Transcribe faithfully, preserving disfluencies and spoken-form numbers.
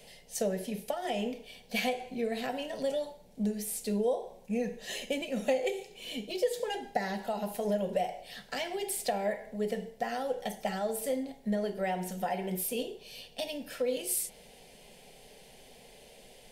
So if you find that you're having a little loose stool, anyway, you just want to back off a little bit. I would start with about a thousand milligrams of vitamin C and increase